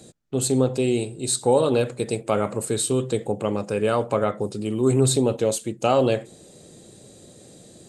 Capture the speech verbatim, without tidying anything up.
Não se mantém escola, né? Porque tem que pagar professor, tem que comprar material, pagar a conta de luz, não se mantém hospital, né?